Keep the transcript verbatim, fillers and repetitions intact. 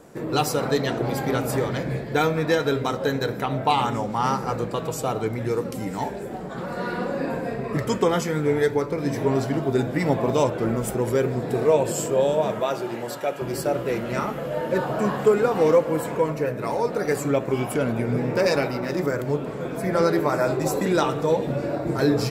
La Sardegna come ispirazione, dà un'idea del bartender campano ma adottato sardo Emilio Rocchino. Il tutto nasce nel duemilaquattordici con lo sviluppo del primo prodotto, il nostro vermouth rosso a base di moscato di Sardegna, e tutto il lavoro poi si concentra oltre che sulla produzione di un'intera linea di vermouth fino ad arrivare al distillato, al